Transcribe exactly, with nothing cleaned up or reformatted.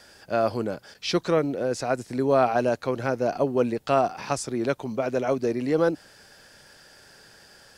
هنا. شكرا سعادة اللواء على كون هذا أول لقاء حصري لكم بعد العودة إلى اليمن.